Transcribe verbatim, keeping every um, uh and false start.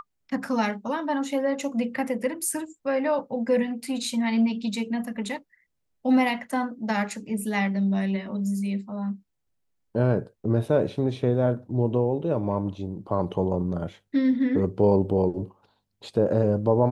takılar falan. Ben o şeylere çok dikkat ederim. Sırf böyle o, o görüntü için hani ne giyecek ne takacak. O meraktan daha çok izlerdim böyle o diziyi falan. Evet. Mesela şimdi şeyler moda oldu ya, mamcin pantolonlar. Hı hı. Böyle bol bol. İşte e, babam